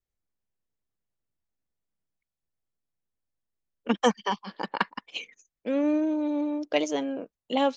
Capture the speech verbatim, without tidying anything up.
Mm, ¿cuáles son las